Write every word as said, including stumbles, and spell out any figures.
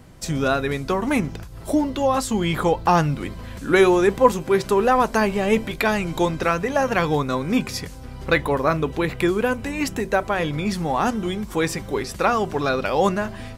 ciudad de Ventormenta, junto a su hijo Anduin, luego de por supuesto la batalla épica en contra de la dragona Onyxia. Recordando pues que durante esta etapa el mismo Anduin fue secuestrado por la dragona